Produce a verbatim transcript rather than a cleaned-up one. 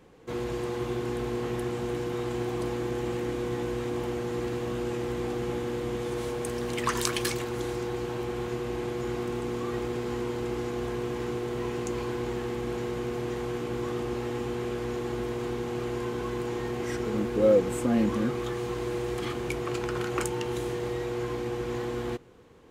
Out of the frame here.